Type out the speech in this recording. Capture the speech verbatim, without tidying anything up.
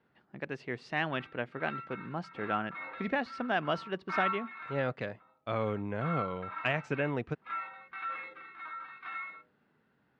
I got this here sandwich, but I've forgotten to put mustard on it. Could you pass me some of that mustard that's beside you? Yeah, okay. Oh no. I accidentally put...